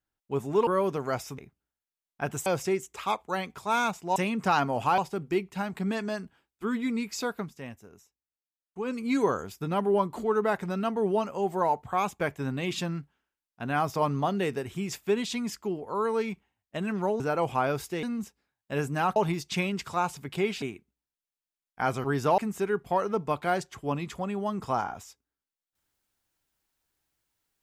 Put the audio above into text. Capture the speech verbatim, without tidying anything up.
with little grow the rest of the day. At the Ohio State's top-ranked class, at the same time, Ohio lost a big-time commitment through unique circumstances. Quinn Ewers, the number one quarterback and the number one overall prospect in the nation, announced on Monday that he's finishing school early and enrolled at Ohio State, and is now told he's changed classification. As a result, considered part of the Buckeyes' twenty twenty-one class.